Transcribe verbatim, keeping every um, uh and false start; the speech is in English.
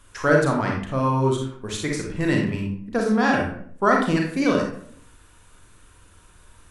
treads on my toes, or sticks a pin in me, it doesn't matter, for I can't feel it.